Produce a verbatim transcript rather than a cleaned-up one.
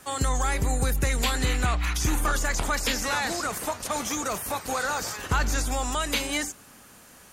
On arrival if they running up. Shoot first, ask questions last. Who the fuck told you to fuck with us? I just want money, it's